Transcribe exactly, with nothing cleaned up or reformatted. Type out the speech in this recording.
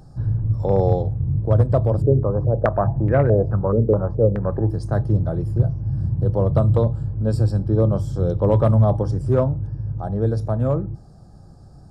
o cuarenta por ciento de esa capacidad de desenvolvemento de energía unimotriz está aquí en Galicia. Eh, por lo tanto, en ese sentido nos eh, coloca en una posición a nivel español